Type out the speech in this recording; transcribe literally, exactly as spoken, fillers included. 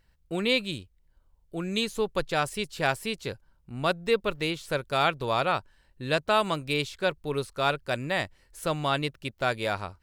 उ'नें गी उन्नी सौ पचासी छेआसी च मध्य प्रदेश सरकार द्वारा लता मंगेशकर पुरस्कार कन्नै सम्मानित कीता गेआ हा।